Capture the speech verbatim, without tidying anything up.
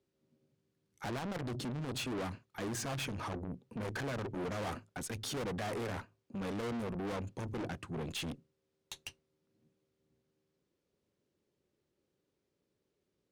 alamar da ke nuna cewa a yi sashen hagu mai kalar ɗorawa a tsakiyar da'ira mai launin ruwan purple a turanci.